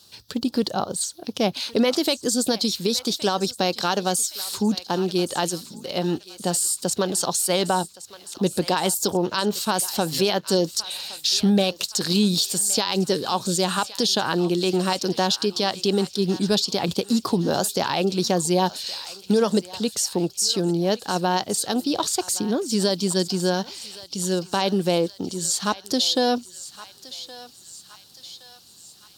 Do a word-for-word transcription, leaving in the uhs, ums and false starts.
pretty good aus. Okay. Im Endeffekt ist es natürlich wichtig, glaube ich, bei gerade was Food angeht, also ähm, dass, dass man es auch selber mit Begeisterung anfasst, verwertet, schmeckt, riecht. Das ist ja eigentlich auch eine sehr haptische Angelegenheit und da steht ja, dem entgegenüber steht ja eigentlich der E-Commerce, der eigentlich ja sehr nur noch mit Klicks funktioniert, aber ist irgendwie auch sexy, ne? Dieser, dieser, dieser, diese beiden Welten, dieses haptische